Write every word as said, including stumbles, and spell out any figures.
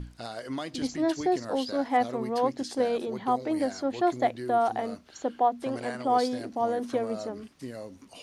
Uh, it might just Businesses be tweaking our also staff. have a role to play in helping the social sector and supporting employee volunteerism. Um, you know,